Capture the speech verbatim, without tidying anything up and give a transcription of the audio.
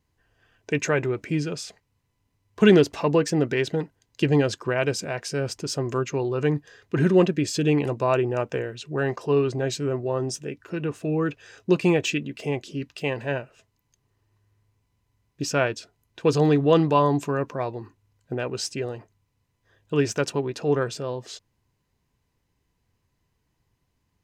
They tried to appease us. Putting those publics in the basement, giving us gratis access to some virtual living, but who'd want to be sitting in a body not theirs, wearing clothes nicer than ones they could afford, looking at shit you can't keep, can't have. Besides, 'twas only one bomb for a problem, and that was stealing. At least that's what we told ourselves.